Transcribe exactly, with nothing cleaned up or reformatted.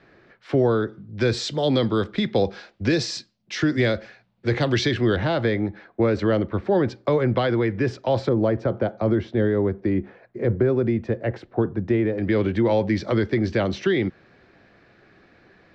For the small number of people, this truly, you know, the conversation we were having was around the performance. Oh, and by the way, this also lights up that other scenario with the ability to export the data and be able to do all of these other things downstream.